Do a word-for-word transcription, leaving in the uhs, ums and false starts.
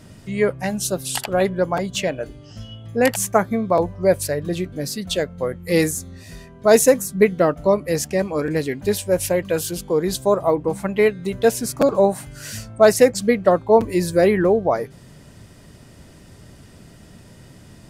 video and subscribe to my channel. Let's talking about website Legitimacy Checkpoint. Is Y six bit dot com a scam or a legit? This website test score is four out of one hundred. The test score of Y six bit dot com is very low. Why?